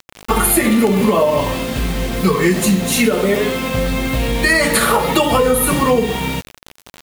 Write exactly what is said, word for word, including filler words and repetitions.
학생 이놈들아, 너의 진실함에 내 감동하였으므로